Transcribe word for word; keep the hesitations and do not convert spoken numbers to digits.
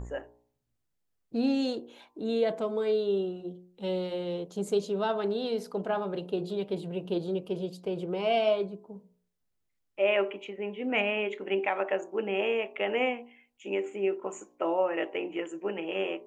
E, e a tua mãe eh, te incentivava nisso? Comprava brinquedinho, aqueles brinquedinhos que a gente tem de médico? É, o kitzinho de médico, brincava com as bonecas, né? Tinha assim o consultório, atendia as bonecas.